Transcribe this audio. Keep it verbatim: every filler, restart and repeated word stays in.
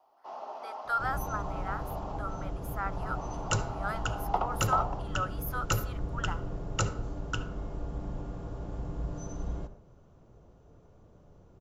De todas maneras, don Belisario imprimió el discurso y lo hizo circular.